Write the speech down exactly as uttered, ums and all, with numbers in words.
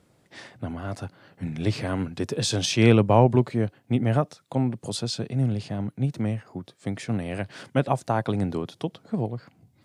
Naarmate hun lichaam dit essentiële bouwblokje niet meer had, konden de processen in hun lichaam niet meer goed functioneren, met aftakelingen dood tot gevolg.